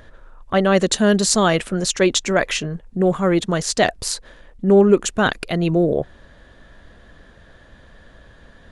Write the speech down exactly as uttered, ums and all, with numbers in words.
I neither turned aside from the straight direction, nor hurried my steps, nor looked back any more.